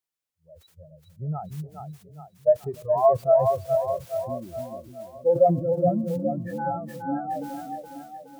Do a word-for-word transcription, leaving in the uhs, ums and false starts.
Unite, unite, unite. That's it for our side. Hold on, hold on, hold on.